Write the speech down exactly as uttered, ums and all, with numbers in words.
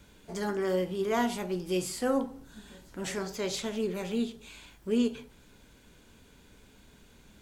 Dans le village avec des seaux, on chantait Charivari, oui.